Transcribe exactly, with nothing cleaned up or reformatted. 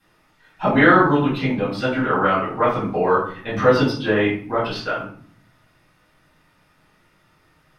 Habir ruled a kingdom centered around Ranthambore in present-day Rajasthan.